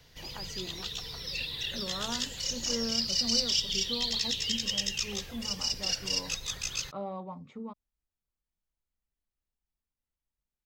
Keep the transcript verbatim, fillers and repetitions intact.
二次元吗？有啊，就是好像我也有过，比如说我还挺喜欢一部动漫嘛，叫做呃网球王。